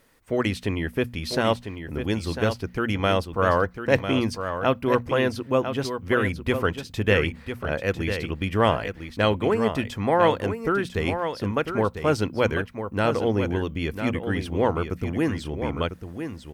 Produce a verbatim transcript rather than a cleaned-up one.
forties to near fifty south, and the winds will gust to thirty miles per hour. That means outdoor plans, well, just very different today. Uh, at least it'll be dry. Now, going into tomorrow and Thursday, some much more pleasant weather. Not only will it be a few degrees warmer, but the winds will be much